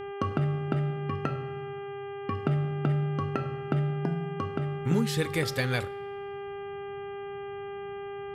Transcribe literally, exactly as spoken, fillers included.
Muy cerca está en la